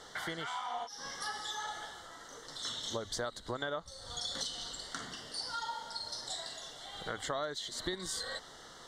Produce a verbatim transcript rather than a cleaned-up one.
finish. Lopes out to Planeta. No tries, she spins.